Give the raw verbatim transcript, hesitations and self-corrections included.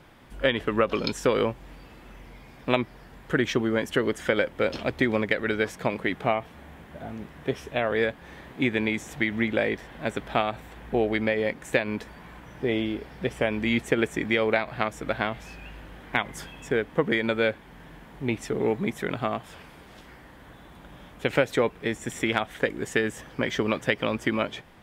only for rubble and soil. And I'm pretty sure we won't struggle to fill it, but I do want to get rid of this concrete path. Um, this area either needs to be relayed as a path, or we may extend the this end, the utility, the old outhouse of the house, out to probably another metre or metre and a half. So first job is to see how thick this is, make sure we're not taking on too much.